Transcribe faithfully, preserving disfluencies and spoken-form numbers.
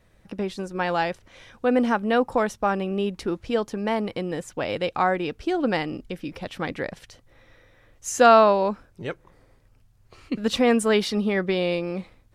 occupations of my life, women have no corresponding need to appeal to men in this way. They already appeal to men, if you catch my drift. So, yep. The translation here being,